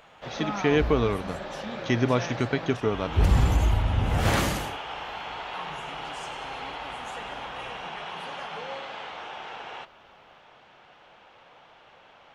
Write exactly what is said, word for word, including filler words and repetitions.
Silip şey yapıyorlar orada. Kedi başlı köpek yapıyorlar.